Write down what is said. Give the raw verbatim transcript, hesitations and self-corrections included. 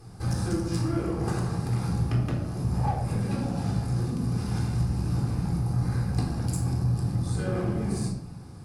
So true.